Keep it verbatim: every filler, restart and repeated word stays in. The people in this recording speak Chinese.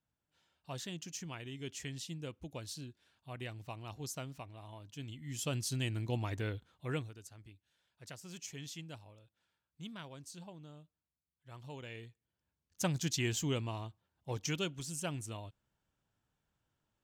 好，现在就去买了一个全新的，不管是啊两房啦或三房啦，哈，就你预算之内能够买的哦任何的产品啊，假设是全新的好了，你买完之后呢，然后嘞，这样就结束了吗？哦，绝对不是这样子哦。